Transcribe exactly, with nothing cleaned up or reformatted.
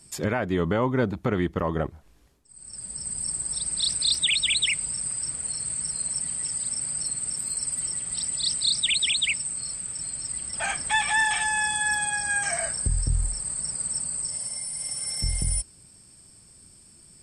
Radio Beograd, prvi program.